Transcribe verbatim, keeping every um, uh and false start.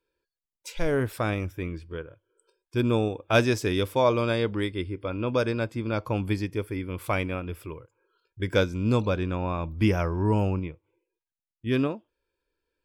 Terrifying things, brother. To know, as you say, you fall down and you break your hip and nobody not even come visit you for even find you on the floor. Because nobody know want to be around you. You know?